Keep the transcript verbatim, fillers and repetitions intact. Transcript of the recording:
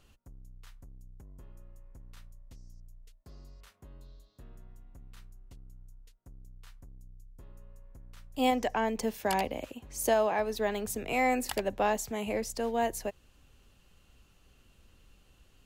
And on to Friday. So I was running some errands for the bus. My hair's still wet, so I